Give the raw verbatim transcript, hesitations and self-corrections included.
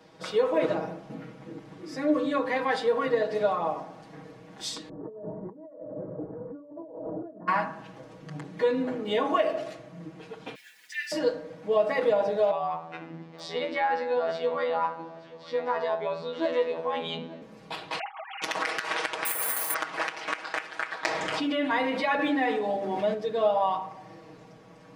协会的生物医药开发协会的这个是跟年会，这次我代表这个实验家这个协会啊，向大家表示热烈的欢迎。今天来的嘉宾呢，有我们这个